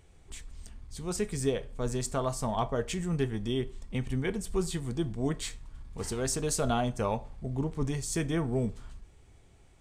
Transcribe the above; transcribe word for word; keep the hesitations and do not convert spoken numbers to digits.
Se você quiser fazer a instalação a partir de um D V D em primeiro dispositivo de boot, você vai selecionar então o grupo de C D ROM.